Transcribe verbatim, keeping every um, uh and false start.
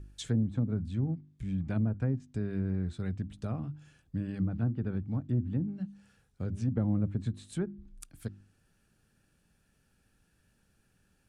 Je fais une émission de radio, puis dans ma tête, ça aurait été plus tard, mais madame qui est avec moi, Evelyne, a dit, ben on l'a fait tout de suite. Fait